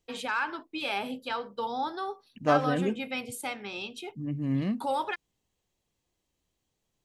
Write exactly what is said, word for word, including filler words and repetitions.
já no Pierre, que é o dono da Da loja venda? onde vende semente, Uhum. compra